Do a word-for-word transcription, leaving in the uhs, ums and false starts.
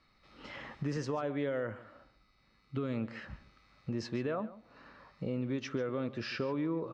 This is why we are doing this video, in which we are going to show you